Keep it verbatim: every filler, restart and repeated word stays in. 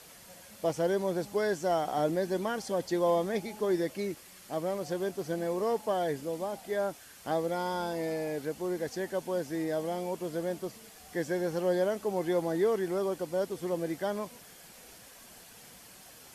Pasaremos después a, al mes de marzo a Chihuahua, México, y de aquí habrán los eventos en Europa, Eslovaquia, habrá eh, República Checa, pues, y habrán otros eventos que se desarrollarán como Río Mayor y luego el Campeonato Suramericano.